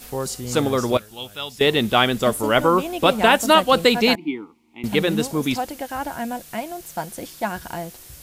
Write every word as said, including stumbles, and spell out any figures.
similar to what Blofeld did in Diamonds Are Forever, but that's not what they did here. And given this movie's... heute gerade einmal einundzwanzig Jahre alt.